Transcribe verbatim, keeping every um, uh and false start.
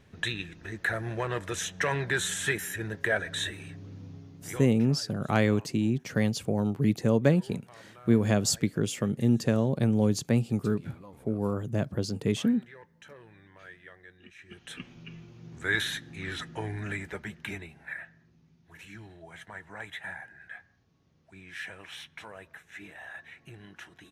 Indeed, become one of the strongest Sith in the galaxy. Things, or I O T, transform retail banking. We will have speakers from Intel and Lloyd's Banking Group for that presentation. Your tone, my young initiate. This is only the beginning. With you as my right hand, we shall strike fear into the